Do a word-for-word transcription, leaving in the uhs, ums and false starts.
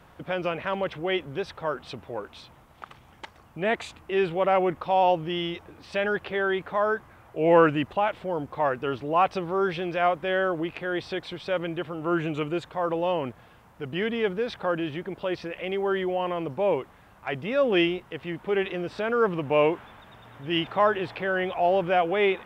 Depends on how much weight this cart supports. Next is what I would call the center carry cart or the platform cart. There's lots of versions out there. We carry six or seven different versions of this cart alone. The beauty of this cart is you can place it anywhere you want on the boat. Ideally, if you put it in the center of the boat, the cart is carrying all of that weight